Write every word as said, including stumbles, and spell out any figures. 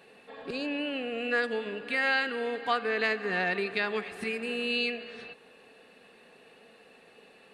إنهم كانوا قبل ذلك محسنين